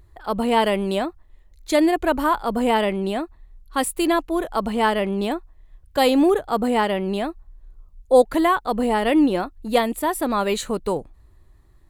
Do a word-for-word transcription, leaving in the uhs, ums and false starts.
अभयारण्य, चंद्रप्रभा अभयारण्य, हस्तिनापूर अभयारण्य, कैमुर अभयारण्य, ओखला अभयारण्य यांचा समावेश होतो.